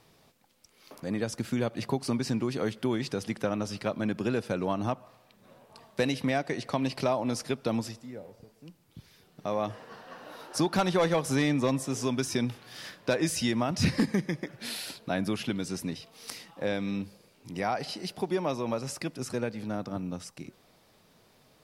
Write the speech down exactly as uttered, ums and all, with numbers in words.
Wenn ihr das Gefühl habt, ich gucke so ein bisschen durch euch durch, das liegt daran, dass ich gerade meine Brille verloren habe. Wenn ich merke, ich komme nicht klar ohne Skript, dann muss ich die hier aufsetzen. Aber so kann ich euch auch sehen, sonst ist es so ein bisschen, da ist jemand. Nein, so schlimm ist es nicht. Ähm, ja, ich, ich probiere mal so, weil das Skript ist relativ nah dran, das geht.